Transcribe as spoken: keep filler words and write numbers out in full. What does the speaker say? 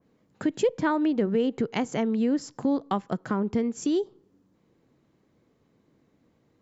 could you tell me the way to S M U School of Accountancy